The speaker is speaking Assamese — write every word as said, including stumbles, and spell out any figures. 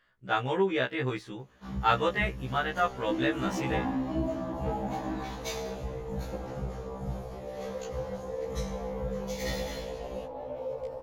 ডাঙৰো ইয়াতে হৈছো আগতে ইমান এটা প্ৰবলেম নাছিলে